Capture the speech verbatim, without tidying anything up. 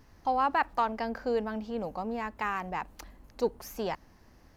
เพราะว่าแบบตอนกลางคืนบางทีหนูก็มีอาการแบบจุกเสียด